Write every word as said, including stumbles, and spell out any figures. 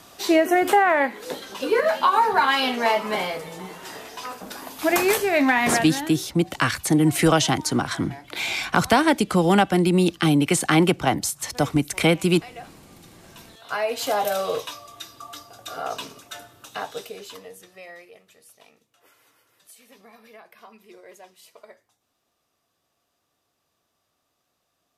She is right there. You are Ryan Redmond. What are you doing, Ryan Redmond? Es ist wichtig, mit achtzehn den Führerschein zu machen. Auch da hat die Corona-Pandemie einiges eingebremst. Doch mit Kreativität. Eyeshadow um, application is very interesting to the Broadway dot com viewers, I'm sure.